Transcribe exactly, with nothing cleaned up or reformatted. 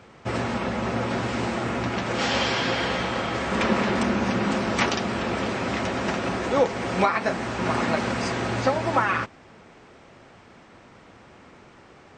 哟，妈的，妈的，什么不妈？